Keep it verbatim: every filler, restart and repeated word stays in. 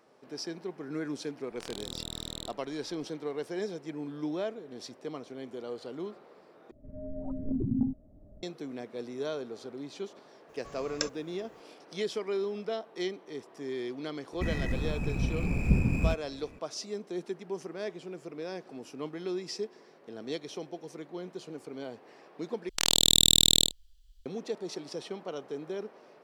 Este centro, pero no era un centro de referencia. A partir de ser un centro de referencia, tiene un lugar en el Sistema Nacional Integrado de Salud y una calidad de los servicios que hasta ahora no tenía, y eso redunda en este, una mejora en la calidad de atención para los pacientes de este tipo de enfermedades, que son enfermedades, como su nombre lo dice, en la medida que son poco frecuentes, son enfermedades muy complicadas, de mucha especialización para atender